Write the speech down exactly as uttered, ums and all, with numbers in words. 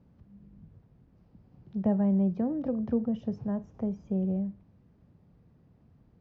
давай найдем друг друга шестнадцатая серия